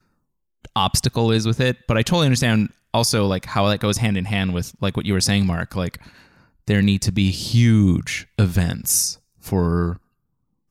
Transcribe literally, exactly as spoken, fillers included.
obstacle is with it. But I totally understand also like how that goes hand in hand with like what you were saying, Mark. Like there need to be huge events for